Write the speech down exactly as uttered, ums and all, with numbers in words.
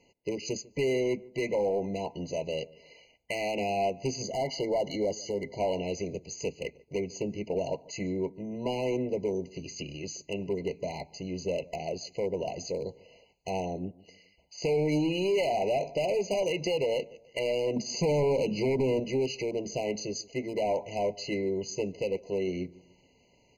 There's just big, big old mountains of it. And uh, this is actually why the U S started colonizing the Pacific. They would send people out to mine the bird feces and bring it back to use it as fertilizer. Um, so, yeah, that, that is how they did it. And so a German, Jewish German scientist figured out how to synthetically